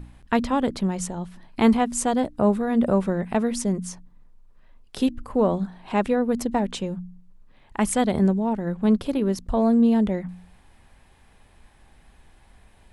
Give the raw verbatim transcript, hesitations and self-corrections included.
I taught it to myself, and have said it over and over ever since. Keep cool, have your wits about you. I said it in the water when Kitty was pulling me under.